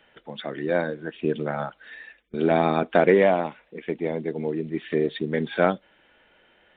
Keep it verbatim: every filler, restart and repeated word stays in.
responsabilidad, es decir, la, la tarea, efectivamente, como bien dice, es inmensa.